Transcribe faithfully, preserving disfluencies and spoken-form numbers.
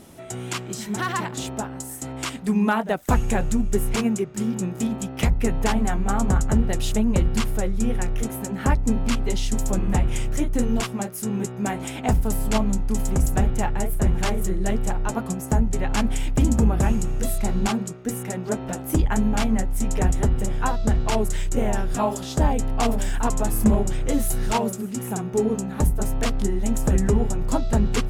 Ich mach keinen Spaß. Du Motherfucker, du bist hängen geblieben wie die Kacke deiner Mama an deinem Schwengel. Du Verlierer, kriegst nen Haken wie der Schuh von Nike. Trete nochmal zu mit mein Air Force One und du fliegst weiter als ein Reiseleiter, aber kommst dann wieder an wie ein Boomerang. Du bist kein Mann, du bist kein Rapper. Zieh an meiner Zigarette, atme aus, der Rauch steigt auf, aber Smoke ist raus. Du liegst am Boden, hast das Battle längst verloren. Kontern bitte